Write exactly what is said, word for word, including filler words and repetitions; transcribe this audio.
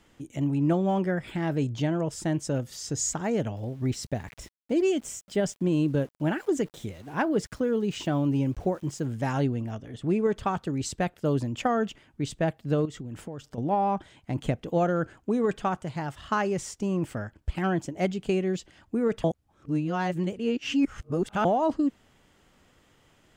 and we no longer have a general sense of societal respect. Maybe it's just me, but when I was a kid, I was clearly shown the importance of valuing others. We were taught to respect those in charge, respect those who enforced the law and kept order. We were taught to have high esteem for parents and educators. We were told we have all who